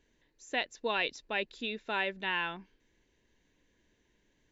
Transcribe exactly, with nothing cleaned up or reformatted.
Set white by Q five now.